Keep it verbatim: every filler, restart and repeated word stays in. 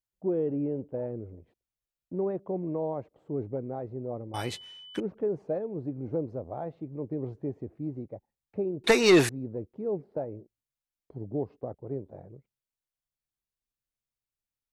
quarenta anos nisto. Não é como nós, pessoas banais e normais, que nos cansamos e que nos vamos abaixo e que não temos resistência física. Quem tem a vida que ele tem, por gosto há quarenta anos,